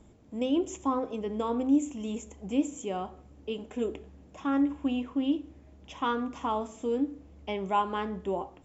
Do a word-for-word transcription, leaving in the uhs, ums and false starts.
names found in the nominees' list this year include Tan Hwee Hwee Cham Tao Soon and Raman Daud